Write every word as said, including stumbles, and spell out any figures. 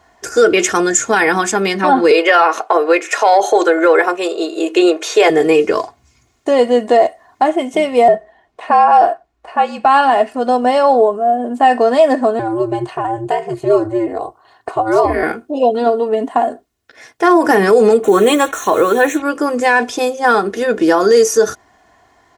特别长的串，然后上面它围着哦围着超厚的肉，然后给你给你片的那种。对对对，而且这边它它一般来说都没有我们在国内的时候那种路边摊，但是只有这种烤肉会有那种路边摊。但我感觉我们国内的烤肉它是不是更加偏向就是比较类似